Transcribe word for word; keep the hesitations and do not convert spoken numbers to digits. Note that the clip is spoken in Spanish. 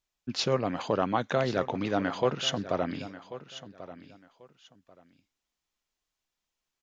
La mejor hamaca y la comida mejor son para mí.